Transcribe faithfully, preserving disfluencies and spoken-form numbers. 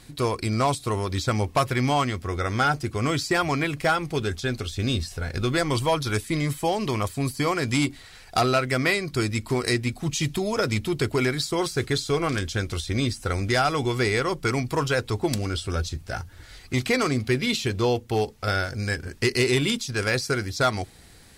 il nostro, diciamo, patrimonio programmatico, noi siamo nel campo del centro-sinistra e dobbiamo svolgere fino in fondo una funzione di allargamento e di, e di cucitura di tutte quelle risorse che sono nel centro-sinistra, un dialogo vero per un progetto comune sulla città, il che non impedisce dopo eh, ne, e, e, e lì ci deve essere, diciamo,